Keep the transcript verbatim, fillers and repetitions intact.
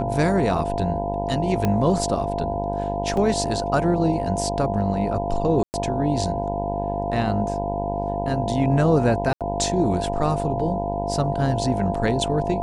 Very often, and even most often, choice is utterly and stubbornly opposed to reason. And, and you know that that too is profitable, sometimes even praiseworthy?